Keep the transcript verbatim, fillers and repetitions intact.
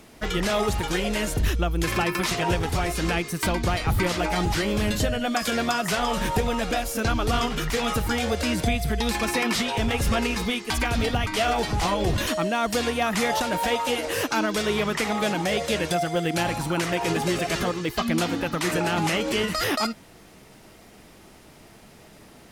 You know it's the greenest. Loving this life, wish I could live it twice a night. It's so bright, I feel like I'm dreaming. Chilling and matching in my zone, doing the best and I'm alone. Feeling so free with these beats produced by Sam G. It makes my knees weak, it's got me like yo. Oh, I'm not really out here trying to fake it. I don't really ever think I'm gonna make it. It doesn't really matter cause when I'm making this music I totally fucking love it. That's the reason I make it. I'm